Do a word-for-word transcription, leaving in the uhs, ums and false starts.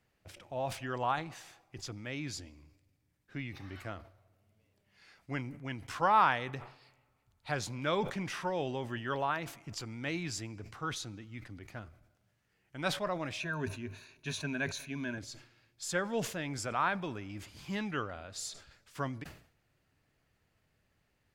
off your life, it's amazing who you can become. When, when pride has no control over your life, it's amazing the person that you can become. And that's what I want to share with you just in the next few minutes. Several things that I believe hinder us from being